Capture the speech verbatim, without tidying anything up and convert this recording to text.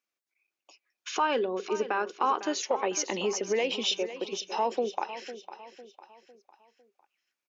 Firelord is about Arthur's rise and his relationship with his powerful wife.